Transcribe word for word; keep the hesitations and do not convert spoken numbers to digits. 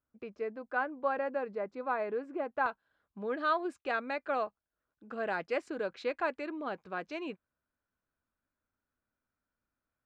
लायटीचें दुकान बऱ्या दर्ज्याची वायरूच घेता म्हूण हांव हुस्क्यामेकळों. घराचे सुरक्षेखातीर म्हत्वाचें न्ही तें.